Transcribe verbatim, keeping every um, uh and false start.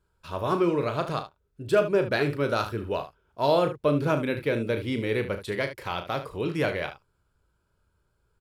ہوا میں اڑ رہا تھا جب میں بینک میں داخل ہوا اور پندرہ منٹ کے اندر ہی میرے بچے کا کھاتہ کھول دیا گیا۔